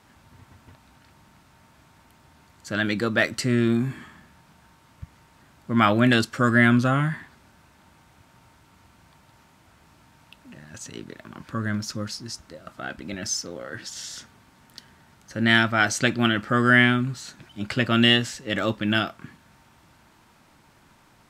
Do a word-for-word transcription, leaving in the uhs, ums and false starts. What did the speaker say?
So let me go back to where my Windows programs are. I save it on my program sources, Delphi beginner source. So now if I select one of the programs and click on this, it'll open up